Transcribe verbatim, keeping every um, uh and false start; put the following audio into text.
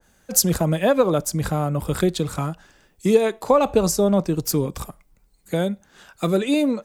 צמיחה מעבר לצמיחה הנוכחית שלך, יהיה כל הפרסונות ירצו אותך, כן? אבל אם